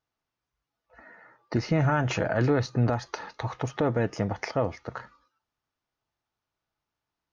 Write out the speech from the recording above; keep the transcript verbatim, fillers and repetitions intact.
Дэлхийн хаан ч аливаа стандарт тогтвортой байдлын баталгаа болдог.